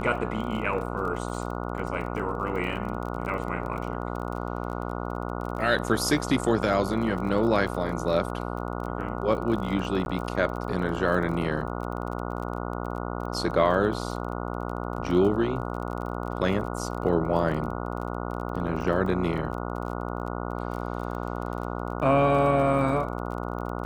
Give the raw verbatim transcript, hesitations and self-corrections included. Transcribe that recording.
got the B E L first because like they were early in. That was my logic. All right, for sixty-four thousand, you have no lifelines left. Okay. What would usually be kept in a jardiniere? Cigars, jewelry, plants, or wine in a jardiniere? Uh,